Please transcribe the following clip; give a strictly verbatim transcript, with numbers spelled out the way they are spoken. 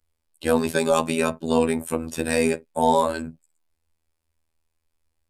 The only thing I'll be uploading from today on